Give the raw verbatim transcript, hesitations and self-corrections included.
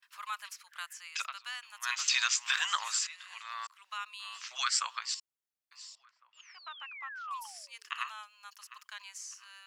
Formatem współpracy jest B B N, na co meinst Sie das drin aussieht, oder klubami, wo es auch ist? I chyba tak patrząc nie tylko na, na to spotkanie z